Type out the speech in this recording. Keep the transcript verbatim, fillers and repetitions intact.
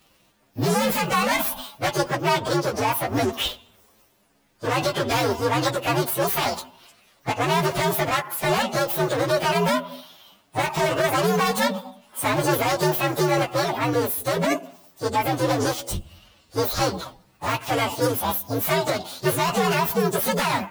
millions of dollars, but he could not drink a glass of milk. He wanted to die, he wanted to commit suicide. But whenever the times of rock solar takes him to Vivekananda, Rockford goes uninvited. Swamiji is writing something on a page on his table. He doesn't even lift his head. Rockfeller feels as insulted. He's not even asking to sit down.